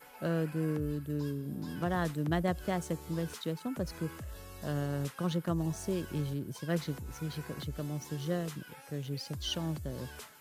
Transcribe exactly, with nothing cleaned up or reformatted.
heu, de de voilà, de m'adapter à cette nouvelle situation parce que, heu, quand j'ai commencé et j'ai c'est vrai que j'ai c'est j'ai co j'ai commencé jeune, que j'ai eu cette chance de